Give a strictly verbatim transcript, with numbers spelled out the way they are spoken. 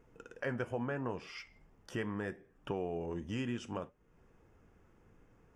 ενδεχομένως και με το γύρισμα